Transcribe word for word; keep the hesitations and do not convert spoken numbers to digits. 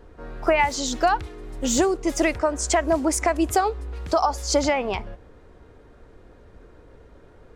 Kojarzysz go? Żółty trójkąt z czarną błyskawicą? To ostrzeżenie.